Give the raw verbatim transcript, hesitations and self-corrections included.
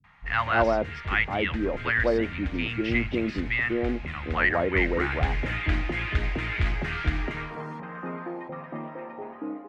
L S is ideal, ideal for players seeking game-changing spin in a lighter weight racket.